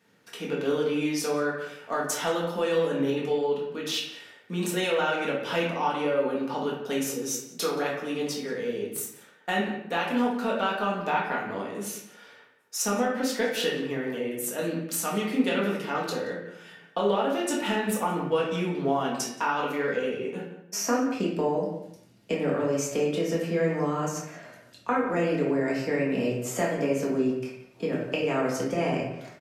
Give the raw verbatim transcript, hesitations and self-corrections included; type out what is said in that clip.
capabilities or are telecoil enabled, which means they allow you to pipe audio in public places directly into your aids. And that can help cut back on background noise. Some are prescription hearing aids, and some you can get over the counter. A lot of it depends on what you want out of your aid. Some people in the early stages of hearing loss aren't ready to wear a hearing aid seven days a week, you know, eight hours a day.